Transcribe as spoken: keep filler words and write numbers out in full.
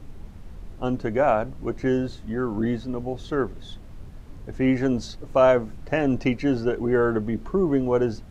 unto God, which is your reasonable service. Ephesians five ten teaches that we are to be proving what is